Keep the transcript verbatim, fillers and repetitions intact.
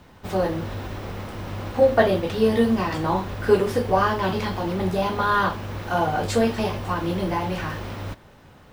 เฟิร์นพุ่งประเด็นไปที่เรื่องงานเนาะคือรู้สึกว่างานที่ทำตอนนี้มันแย่มากเอ่อช่วยขยายความนิดนึงได้ไหมคะ